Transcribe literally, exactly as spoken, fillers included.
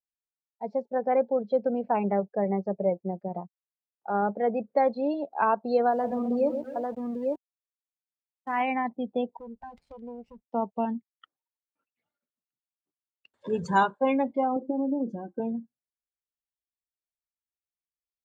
अशाच प्रकारे पुढचे तुम्ही फाइंड आउट करण्याचा प्रयत्न करा. अ, प्रदीप्ता जी, आप ये वाला ढूँढिए. वाला ढूँढिए. काय आहे ना तिथे कोणता अक्षर लिहू शकतो आपण? ये झाकण क्या होता मैडम? झाकण?